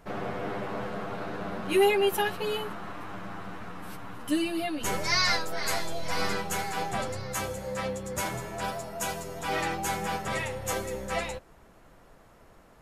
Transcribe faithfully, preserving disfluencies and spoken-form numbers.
You hear me talking to you? Do you hear me?